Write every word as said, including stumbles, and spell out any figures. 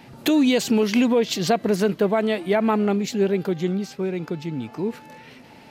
Tu jest możliwość zaprezentowania, ja mam na myśli rękodzielnictwo i rękodzielników.